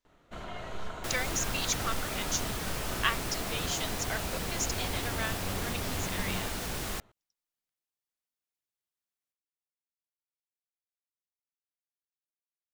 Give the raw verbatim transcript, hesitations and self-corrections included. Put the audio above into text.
During speech comprehension, activations are focused in and around Wernicke's area.